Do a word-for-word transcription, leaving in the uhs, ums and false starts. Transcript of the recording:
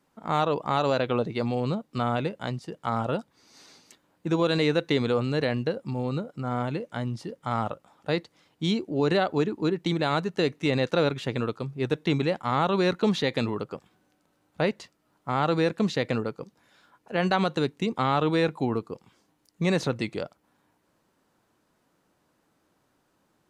ആറ് ആറ് വരകൾ വരയ്ക്കുക. മൂന്ന് നാല് അഞ്ച് ആറ്. ഇതുപോലെ തന്നെ എതിർ ടീമിൽ ഒന്ന് രണ്ട് മൂന്ന് നാല് അഞ്ച് ആറ്. റൈറ്റ്. ഈ ഒരാ ഒരു ഒരു ടീമിലെ ആദ്യത്തെ വ്യക്തി തന്നെ എത്ര പേർക്ക് ഷേക്കൻഡ് കൊടുക്കും? എതിർ ടീമിലെ ആറ് പേർക്കും ഷേക്കൻഡ് കൊടുക്കും. റൈറ്റ്. ആറ് പേർക്കും ഷേക്കൻഡ് കൊടുക്കും. രണ്ടാമത്തെ വ്യക്തിയും ആറ് പേർക്ക് കൊടുക്കും. ഇങ്ങനെ ശ്രദ്ധിക്കുക.